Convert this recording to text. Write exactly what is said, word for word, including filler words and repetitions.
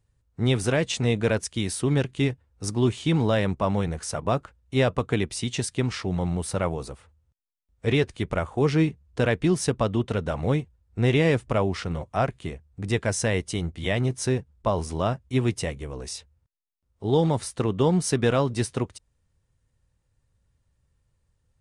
Невзрачные городские сумерки с глухим лаем помойных собак и апокалипсическим шумом мусоровозов. Редкий прохожий торопился под утро домой, ныряя в проушину арки, где косая тень пьяницы ползла и вытягивалась. Ломов с трудом собирал деструктив.